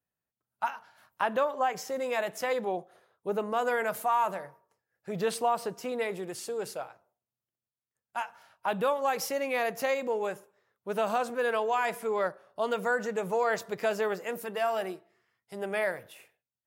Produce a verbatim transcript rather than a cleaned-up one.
I, I don't like sitting at a table with a mother and a father who just lost a teenager to suicide. I, I don't like sitting at a table with, with a husband and a wife who are on the verge of divorce because there was infidelity in the marriage.